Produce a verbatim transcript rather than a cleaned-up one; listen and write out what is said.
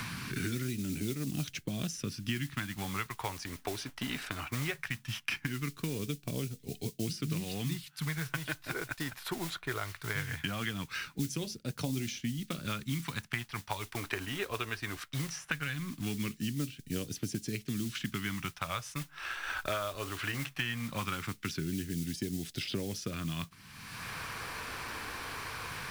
Hörerinnen und Hörer macht Spass. Also die Rückmeldung, die wir bekommen, sind positiv. Ich habe noch nie Kritik bekommen, oder Paul? Außer daheim. Nicht, zumindest nicht, die zu uns gelangt wäre. Ja, genau. Und so kann er uns schreiben, äh, info at peter und paul punkt l i oder wir sind auf Instagram, wo wir immer, ja, es muss jetzt echt einmal aufschreiben, wie wir dort heißen, äh, oder auf LinkedIn oder einfach persönlich, wenn wir uns irgendwo auf der Straße haben.